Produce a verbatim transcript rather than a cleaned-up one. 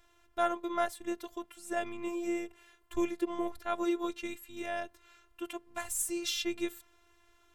برام به مسئولیت خود تو زمینه تولید محتوای با کیفیت دو تا بسته شگفت